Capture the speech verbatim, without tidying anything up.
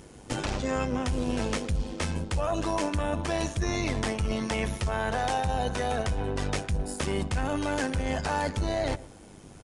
Jamani, wangu mapenzi ni faraja, sitamani aje.